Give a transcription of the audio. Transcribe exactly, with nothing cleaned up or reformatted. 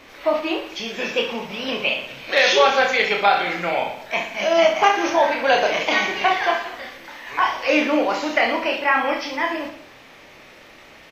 Poftim? cincizeci de cuvinte. E, poate să fie și patruzeci și nouă. patruzeci și nouă virgulă doi. Ei, nu, o sută nu, că e prea mult și n-avem